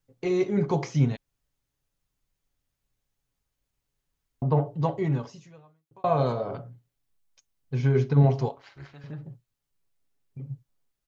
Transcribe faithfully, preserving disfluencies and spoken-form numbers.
et une coccinelle dans, dans une heure. Si tu ne ramènes pas, euh, je, je te mange toi.